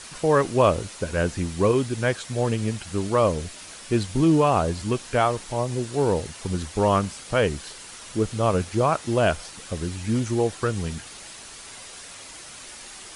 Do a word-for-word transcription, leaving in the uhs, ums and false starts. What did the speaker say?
For it was that as he rode the next morning into the Row, his blue eyes looked out upon the world from his bronzed face, with not a jot less of his usual friendliness.